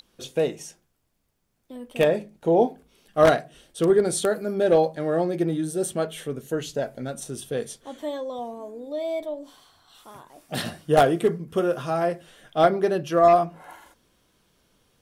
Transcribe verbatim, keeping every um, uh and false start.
face. Okay. Okay, cool? All right, so we're going to start in the middle, and we're only going to use this much for the first step, and that's his face. I'll put it a little, a little high. Yeah, you could put it high. I'm going to draw